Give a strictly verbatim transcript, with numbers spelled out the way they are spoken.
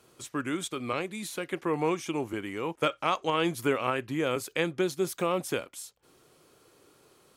has produced a ninety second promotional video that outlines their ideas and business concepts.